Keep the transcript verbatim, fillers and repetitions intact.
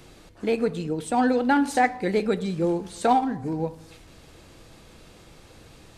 Les godillots sont lourds dans le sac, les godillots sont lourds.